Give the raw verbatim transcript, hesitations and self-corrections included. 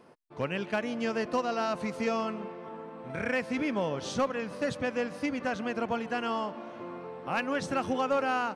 Con el cariño de toda la afición, recibimos sobre el césped del Civitas Metropolitano a nuestra jugadora